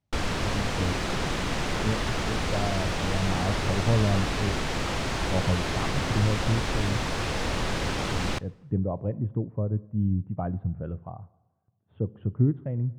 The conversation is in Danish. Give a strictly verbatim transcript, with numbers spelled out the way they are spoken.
Jeg synes, der er meget forhold om det, og holde sammen på det her tidspunkt. At dem, der oprindeligt stod for det, de, de var ligesom faldet fra. Så, så køgetræning,